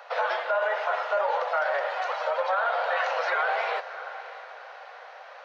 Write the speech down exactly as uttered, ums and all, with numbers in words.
में अक्सर होता है।